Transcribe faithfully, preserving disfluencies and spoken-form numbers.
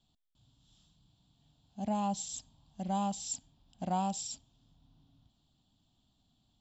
раз раз раз